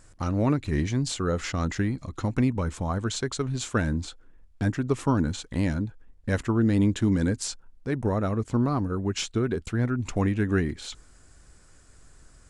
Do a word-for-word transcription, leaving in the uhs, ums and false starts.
On one occasion, Suresh Chantry, accompanied by five or six of his friends, entered the furnace and, after remaining two minutes, they brought out a thermometer which stood at three hundred twenty degrees.